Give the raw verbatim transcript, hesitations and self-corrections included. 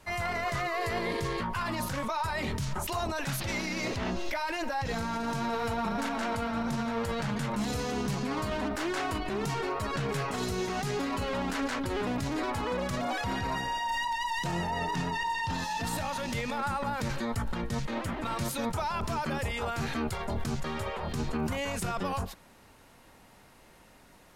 А не скрывай, словно людские календаря. Все же немало нам судьба подарила. Не забудь